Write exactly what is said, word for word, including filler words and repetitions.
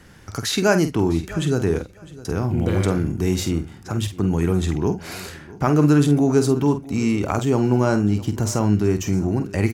각 시간이 또 표시가 되어 있어요. 뭐 네. 오전 네 시 삼십 분 뭐 이런 식으로. 방금 들으신 곡에서도 이 아주 영롱한 이 기타 사운드의 주인공은 에릭